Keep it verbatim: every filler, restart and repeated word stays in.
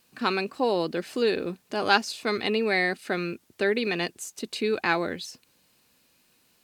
common cold or flu that lasts from anywhere from thirty minutes to two hours.